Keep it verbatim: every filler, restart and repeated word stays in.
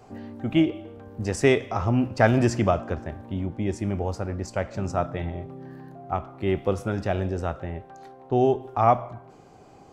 क्योंकि जैसे हम चैलेंजेस की बात करते हैं कि यूपीएससी में बहुत सारे डिस्ट्रैक्शंस आते हैं, आपके पर्सनल चैलेंजेस आते हैं, तो आप